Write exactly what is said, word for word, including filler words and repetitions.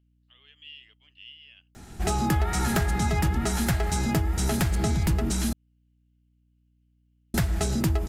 Oi, amiga, bom dia.